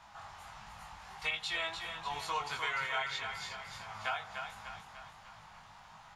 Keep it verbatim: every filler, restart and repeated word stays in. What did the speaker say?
Tension, all sorts of variations. Okay?